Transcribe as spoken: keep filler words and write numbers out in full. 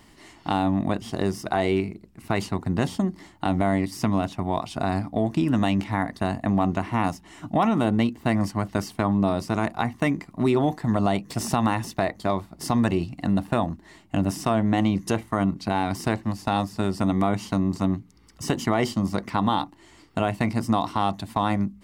um, which is a facial condition uh, very similar to what uh, Augie, the main character in Wonder, has. One of the neat things with this film, though, is that I, I think we all can relate to some aspect of somebody in the film. You know, there's so many different uh, circumstances and emotions and situations that come up that I think it's not hard to find